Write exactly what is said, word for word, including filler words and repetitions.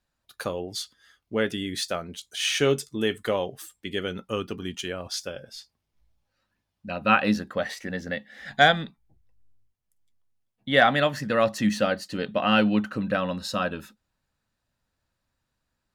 Coles, where do you stand? Should Live Golf be given O W G R status? Now, that is a question, isn't it? Um, yeah, I mean, obviously there are two sides to it, but I would come down on the side of